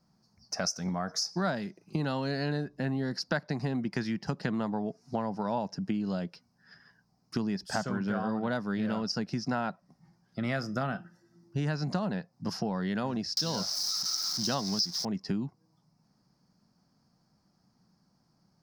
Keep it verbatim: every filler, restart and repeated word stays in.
testing marks. Right. You know, and and you're expecting him because you took him number one overall to be like Julius Peppers so or, or whatever. You yeah. know, it's like he's not. And he hasn't done it. He hasn't done it before, you know, and he's still yeah. young. Was he twenty-two?